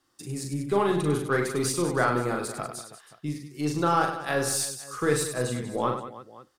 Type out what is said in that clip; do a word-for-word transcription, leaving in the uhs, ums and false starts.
he's, he's going into his breaks, but he's still rounding out his cuts. He's, he's not as crisp as you'd want.